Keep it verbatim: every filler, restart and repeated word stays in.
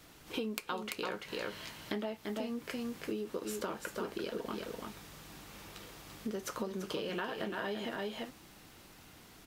pink, pink out here, out here. and I and think, I think we will we start, start with the yellow one. Yellow one. That's called Michaela, and I have I have